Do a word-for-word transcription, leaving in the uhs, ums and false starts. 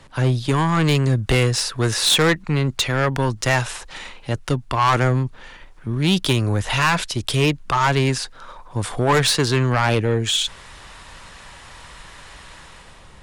a yawning abyss with certain and terrible death at the bottom, reeking with half-decayed bodies of horses and riders.